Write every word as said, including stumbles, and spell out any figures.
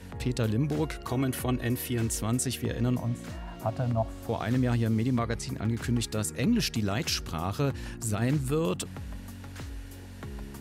Peter Limburg, kommend von N vierundzwanzig. Wir erinnern uns, hatte noch vor einem Jahr hier im Medienmagazin angekündigt, dass Englisch die Leitsprache sein wird.